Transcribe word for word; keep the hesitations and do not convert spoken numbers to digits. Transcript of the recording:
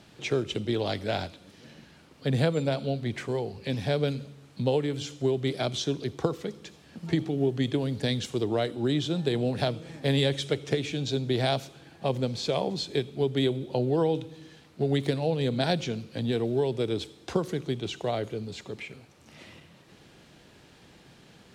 church would be like that. In heaven, that won't be true. In heaven, motives will be absolutely perfect. People will be doing things for the right reason. They won't have any expectations in behalf of themselves. It will be a, a world where we can only imagine, and yet a world that is perfectly described in the Scripture.